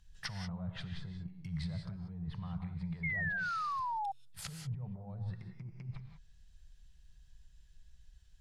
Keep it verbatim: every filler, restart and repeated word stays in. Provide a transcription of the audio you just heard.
trying to actually see exactly where this market is and get a gauge. Feed job wise, it, it,